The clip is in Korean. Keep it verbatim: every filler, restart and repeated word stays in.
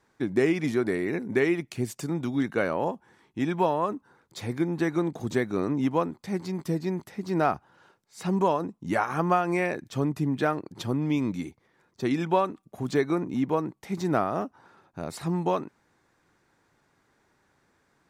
내일이죠, 내일. 내일 게스트는 누구일까요? 일 번 재근재근 고재근, 이 번 태진태진 태진아, 삼 번 야망의 전 팀장 전민기. 자, 일 번 고재근, 이 번 태진아, 삼 번